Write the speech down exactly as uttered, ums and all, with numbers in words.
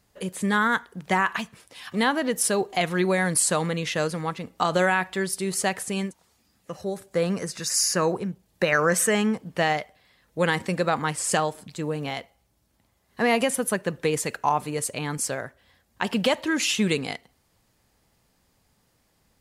It's not that... I, now that it's so everywhere in so many shows and watching other actors do sex scenes, the whole thing is just so embarrassing that when I think about myself doing it... I mean, I guess that's like the basic obvious answer. I could get through shooting it.